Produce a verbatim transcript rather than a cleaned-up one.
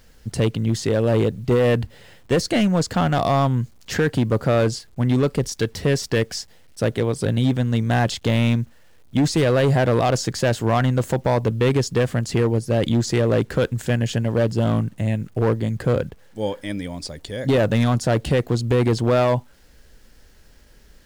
taking U C L A. It did. This game was kind of um tricky because when you look at statistics, it's like it was an evenly matched game. U C L A had a lot of success running the football. The biggest difference here was that U C L A couldn't finish in the red zone and Oregon could. Well, and the onside kick. Yeah, the onside kick was big as well.